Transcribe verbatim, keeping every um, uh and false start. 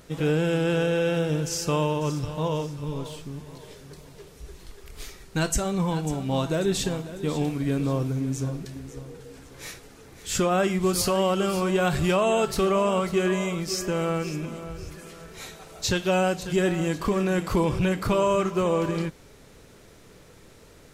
سالها شد نه تنها ما مادرشم یه عمری ناله میزن. شعیب و صالح و یحیی تو را گریستن، چقدر گریه کنه کهنه کار داری.